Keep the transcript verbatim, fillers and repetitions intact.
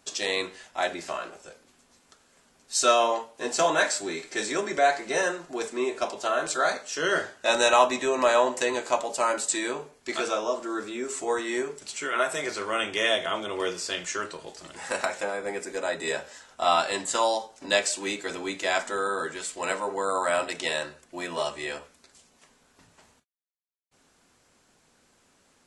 Jane, I'd be fine with it. So, until next week, because you'll be back again with me a couple times, right? Sure. And then I'll be doing my own thing a couple times too, because I love to review for you. It's true, and I think it's a running gag. I'm going to wear the same shirt the whole time. I think it's a good idea. Uh, until next week or the week after or just whenever we're around again, we love you.